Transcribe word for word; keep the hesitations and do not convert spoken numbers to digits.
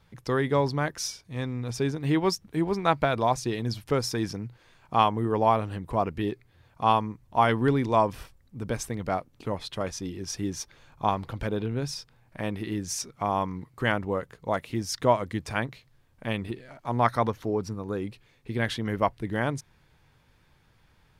like three goals max in a season. He was he wasn't that bad last year in his first season. Um, we relied on him quite a bit. Um, I really love the best thing about Josh Tracy is his um, competitiveness and his um, groundwork. Like, he's got a good tank, and he, unlike other forwards in the league, he can actually move up the ground.